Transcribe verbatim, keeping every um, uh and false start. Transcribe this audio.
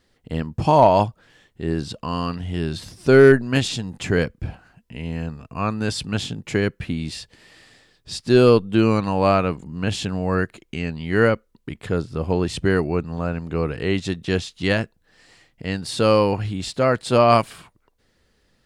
And Paul is on his third mission trip. And on this mission trip, he's still doing a lot of mission work in Europe because the Holy Spirit wouldn't let him go to Asia just yet. And so he starts off